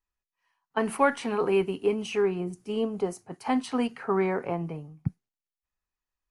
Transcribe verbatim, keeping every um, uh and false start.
Unfortunately, the injury is deemed as potentially career-ending.